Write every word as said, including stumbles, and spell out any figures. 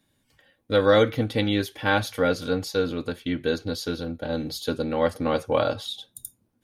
The road continues past residences with a few businesses and bends to the north-northwest.